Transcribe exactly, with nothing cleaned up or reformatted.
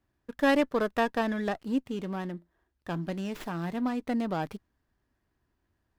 ജോലിക്കാരെ പുറത്താക്കാനുള്ള ഈ തീരുമാനം കമ്പനിയെ സാരമായി തന്നെ ബാധിക്കും.